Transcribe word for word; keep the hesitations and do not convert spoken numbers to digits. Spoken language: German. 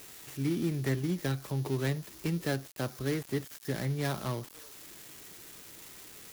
lieh ihn der Ligakonkurrent Inter Zabrze für ein Jahr aus.